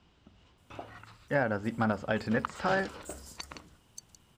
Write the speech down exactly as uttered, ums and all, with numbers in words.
Ja, da sieht man das alte Netzteil.